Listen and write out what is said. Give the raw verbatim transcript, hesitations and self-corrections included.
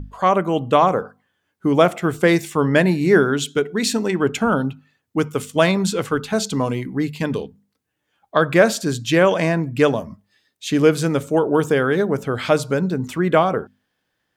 prodigal daughter who left her faith for many years but recently returned with the flames of her testimony rekindled. Our guest is Jael Ann Gillum. She lives in the Fort Worth area with her husband and three daughters.